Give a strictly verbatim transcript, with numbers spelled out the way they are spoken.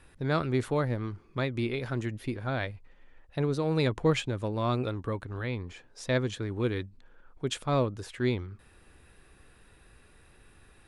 The mountain before him might be eight hundred feet high, and was only a portion of a long, unbroken range, savagely wooded, which followed the stream.